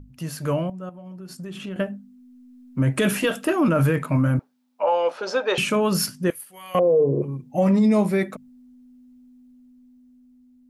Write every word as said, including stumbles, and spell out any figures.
dix secondes avant de se déchirer. Mais quelle fierté on avait quand même. On faisait des choses, des fois, on innovait.